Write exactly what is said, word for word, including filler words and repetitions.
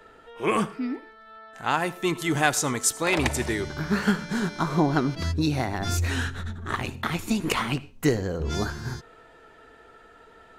Huh? Hmm? I think you have some explaining to do. Oh, um, yes. I, I think I do.